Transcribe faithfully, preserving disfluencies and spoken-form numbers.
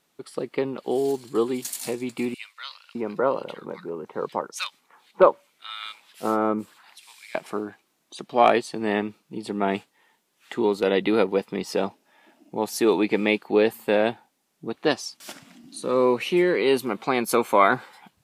Looks like an old, really heavy-duty umbrella. umbrella that we might be able to tear apart. So, so um, that's what we got for supplies, and then these are my tools that I do have with me. So we'll see what we can make with uh, with this. So here is my plan so far.